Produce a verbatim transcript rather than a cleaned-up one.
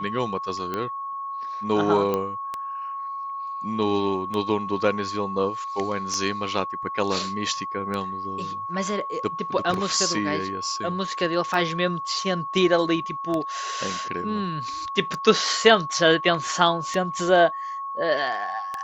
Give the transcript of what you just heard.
nenhuma, estás a ver? No, uh-huh. uh, no, no Dune do Denis Villeneuve, com o Enzima, já tipo aquela mística mesmo de, mas era, de, tipo, de a música do gajo, assim. A música dele faz mesmo te sentir ali, tipo... É incrível. Hum, tipo, tu sentes a tensão, sentes a... a